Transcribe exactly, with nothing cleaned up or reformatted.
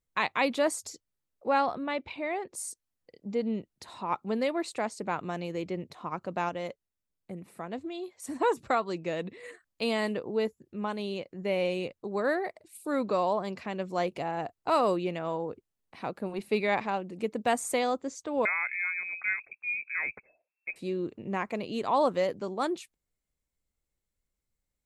I, I just, well, my parents didn't talk when they were stressed about money. They didn't talk about it in front of me. So that was probably good. And with money, they were frugal and kind of like, a, oh, you know, how can we figure out how to get the best sale at the store? If you're not going to eat all of it, the lunch